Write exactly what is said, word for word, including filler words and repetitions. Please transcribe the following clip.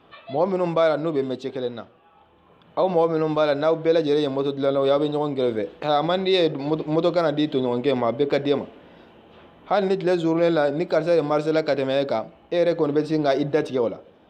mo minum bala no be mecce kelen na aw mo minum bala naw bela jere moto dilano yabe nyon greve ha man di moto kana di to nyon ke ma be kadema hal nit la journée la ni karsa e marcela kateme ka ere kon be singa iddati wala